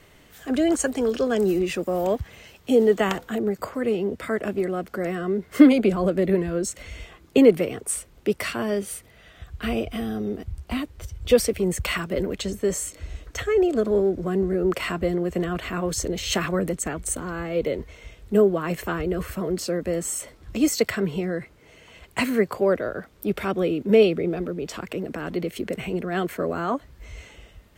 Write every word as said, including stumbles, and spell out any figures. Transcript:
I'm doing something a little unusual in that I'm recording part of your Lovegram, maybe all of it, who knows, in advance, because I am at Josephine's cabin, which is this tiny little one-room cabin with an outhouse and a shower that's outside and no Wi-Fi, no phone service. I used to come here every quarter. You probably may remember me talking about it if you've been hanging around for a while.